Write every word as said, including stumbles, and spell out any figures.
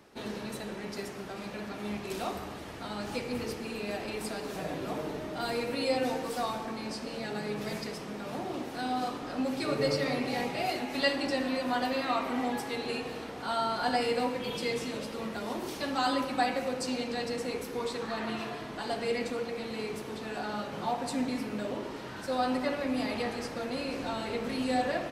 Celebrate చేసుకుంటాము ఇక్కడ కమ్యూనిటీలో కేపీహెచ్పి ఎయిడ్స్ రాజధానిలో ఎవ్రీ ఇయర్ ఒక్కొక్క ఆర్ఫనేజ్ని అలా ఇన్వైట్ చేసుకుంటాము. ముఖ్య ఉద్దేశం ఏంటి అంటే పిల్లలకి జనరల్గా మనమే ఆర్ఫన్ హోమ్స్కి వెళ్ళి అలా ఏదో ఒకటి ఇచ్చేసి వస్తూ ఉంటాము. కానీ వాళ్ళకి బయటకు వచ్చి ఎంజాయ్ చేసే ఎక్స్పోజర్ కానీ అలా వేరే చోట్లకి వెళ్ళే ఎక్స్పోజర్ ఆపర్చునిటీస్ ఉండవు. సో అందుకని మేము ఈ ఐడియా తీసుకొని ఎవ్రీ ఇయర్